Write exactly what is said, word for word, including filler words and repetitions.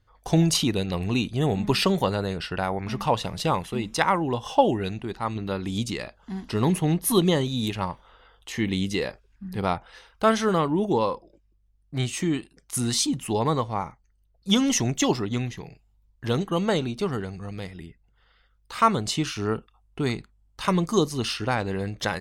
空气的能力，因为我们不生活在那个时代，我们是靠想象，所以加入了后人对他们的理解，只能从字面意义上去理解，对吧？但是呢，如果你去仔细琢磨的话，英雄就是英雄，人格魅力就是人格魅力，他们其实对他们各自时代的人展